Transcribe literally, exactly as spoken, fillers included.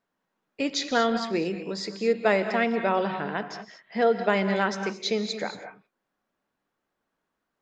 Each clown's wig was secured by a tiny bowler hat held by an elastic chin strap.